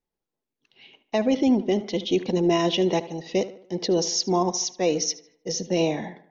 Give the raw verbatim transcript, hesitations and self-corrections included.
Everything vintage you can imagine that can fit into a small space is there.